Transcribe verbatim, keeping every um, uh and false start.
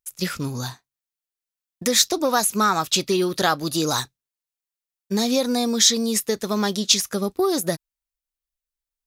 Стряхнула. «Да чтобы вас мама в четыре утра будила!» Наверное, машинист этого магического поезда